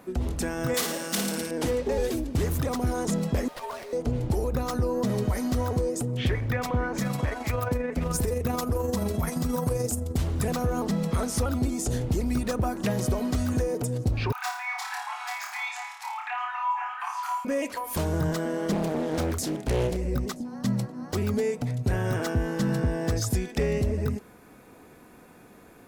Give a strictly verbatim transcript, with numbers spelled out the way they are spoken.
Time. Lift them hands and go down low and wind your waist. Shake them hands, enjoy it. Stay down low and wind your waist. Turn around, hands on knees. Give me the back dance, don't be late. Show make fun today. We make nice today.